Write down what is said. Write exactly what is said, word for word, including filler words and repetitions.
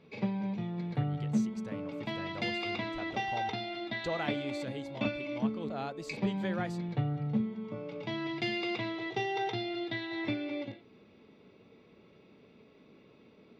You get sixteen or fifteen dollars from withtab dot com dot a u. So he's my pick, Michael. Uh, this is Big V Racing.